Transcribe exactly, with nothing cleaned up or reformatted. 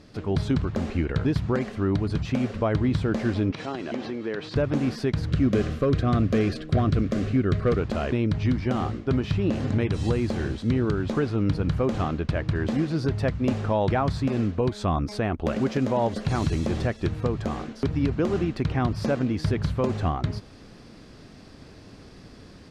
supercomputer. This breakthrough was achieved by researchers in China using their seventy-six qubit photon-based quantum computer prototype named Zhuzhan. The machine, made of lasers, mirrors, prisms, and photon detectors, uses a technique called Gaussian boson sampling, which involves counting detected photons. With the ability to count seventy-six photons,